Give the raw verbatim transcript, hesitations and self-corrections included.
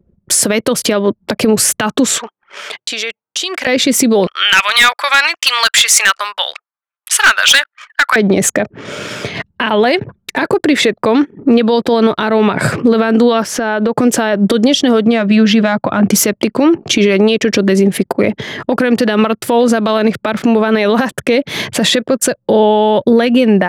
svetosti alebo takému statusu. Čiže čím krajšie si bol navoňavkovaný, tým lepšie si na tom bol. Sranda, že? Ako aj dneska. Ale ako pri všetkom, nebolo to len o aromách. Levandula sa dokonca do dnešného dňa využíva ako antiseptikum, čiže niečo, čo dezinfikuje. Okrem teda mŕtvol zabalených v parfumovanej látke sa šepoce o legenda